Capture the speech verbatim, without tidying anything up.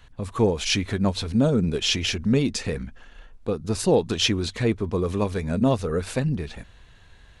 Of course, she could not have known that she should meet him, but the thought that she was capable of loving another offended him.